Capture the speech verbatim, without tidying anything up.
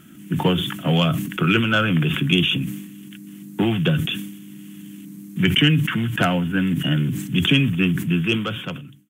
because our preliminary investigation proved that between two thousand and between December seventh